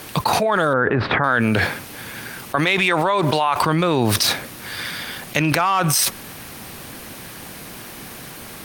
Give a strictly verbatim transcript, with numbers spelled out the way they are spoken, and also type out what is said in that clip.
a corner is turned, or maybe a roadblock removed, and God's